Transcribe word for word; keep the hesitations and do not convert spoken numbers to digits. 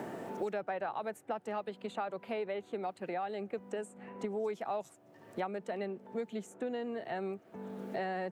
Oder bei der Arbeitsplatte habe ich geschaut, okay, welche Materialien gibt es, die wo ich auch ja, mit einem möglichst dünnen ähm, äh,